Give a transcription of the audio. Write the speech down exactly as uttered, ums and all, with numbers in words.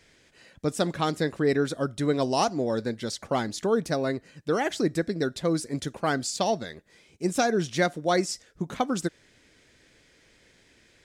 But some content creators are doing a lot more than just crime storytelling. They're actually dipping their toes into crime solving. Insider's Jeff Weiss, who covers the